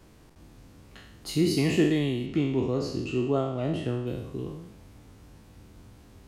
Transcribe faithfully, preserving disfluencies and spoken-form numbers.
其形式定义并不和此直观完全吻合。